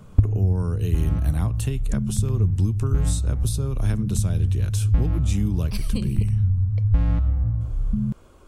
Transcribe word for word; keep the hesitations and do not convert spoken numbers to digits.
or a, an outtake episode, a bloopers episode? I haven't decided yet. What would you like it to be?